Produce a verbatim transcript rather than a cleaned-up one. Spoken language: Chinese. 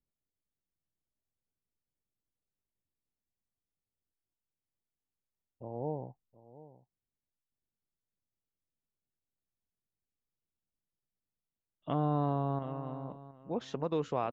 哦，嗯，我什么都刷，